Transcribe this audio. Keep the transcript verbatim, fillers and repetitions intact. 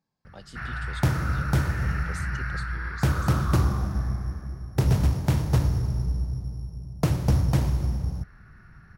Atypique, tu vois ce que je veux dire. Pas citer parce que c'est pas ça.